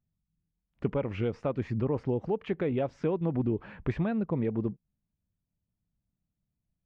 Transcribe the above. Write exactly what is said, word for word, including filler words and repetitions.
Тепер вже в статусі дорослого хлопчика я все одно буду письменником, я буду